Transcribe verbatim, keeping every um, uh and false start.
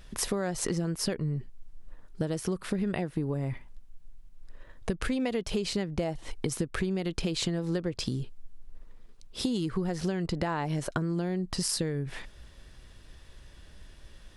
for us is uncertain. Let us look for him everywhere. The premeditation of death is the premeditation of liberty. He who has learned to die has unlearned to serve.